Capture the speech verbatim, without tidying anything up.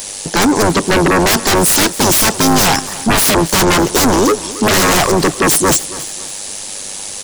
Untuk menggunakan satu-satunya mesin tanam ini, maka untuk bisnis